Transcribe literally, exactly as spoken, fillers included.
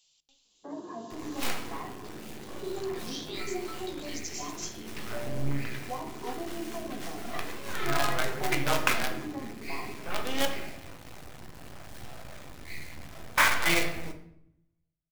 biết